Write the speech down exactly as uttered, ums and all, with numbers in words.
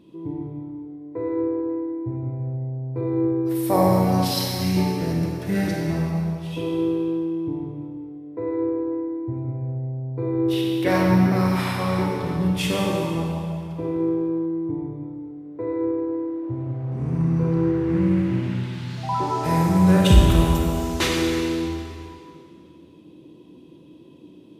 Fall asleep in the pillows. She got my heart in a chokehold. Mm-hmm. And there she goes.